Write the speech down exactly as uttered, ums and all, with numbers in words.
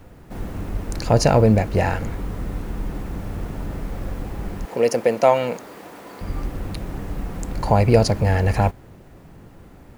เขาจะเอาเป็นแบบอย่างผมเลยจำเป็นต้องขอให้พี่ออกจากงานนะครับ